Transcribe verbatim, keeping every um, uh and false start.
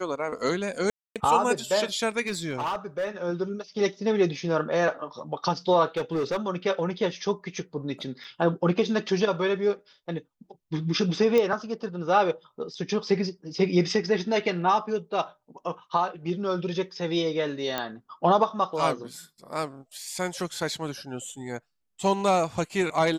abi. Öyle öyle sonra suça dışarıda geziyor. Abi ben öldürülmesi gerektiğini bile düşünüyorum. Eğer kasıtlı olarak yapılıyorsa on iki on iki yaş çok küçük bunun için. Hani on iki yaşındaki çocuğa böyle bir hani bu, bu, bu seviyeye nasıl getirdiniz abi? Çocuk sekiz yedi sekiz yaşındayken ne yapıyordu da ha, birini öldürecek seviyeye geldi yani. Ona bakmak lazım. Abi, abi sen çok saçma düşünüyorsun ya. Tonla fakir aile